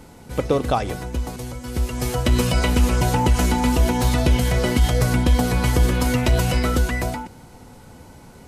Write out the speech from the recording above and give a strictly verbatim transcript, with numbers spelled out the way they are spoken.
மேற்பட்டோர் காயம்.